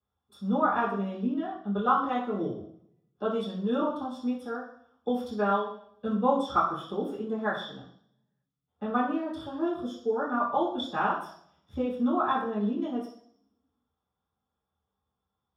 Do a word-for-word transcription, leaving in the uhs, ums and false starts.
noradrenaline een belangrijke rol. Dat is een neurotransmitter, oftewel een boodschapperstof in de hersenen. En wanneer het geheugenspoor nou open staat, geeft noradrenaline het